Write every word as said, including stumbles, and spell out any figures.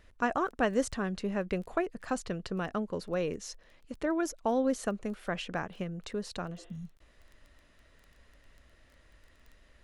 I ought by this time to have been quite accustomed to my uncle's ways, yet there was always something fresh about him to astonish me.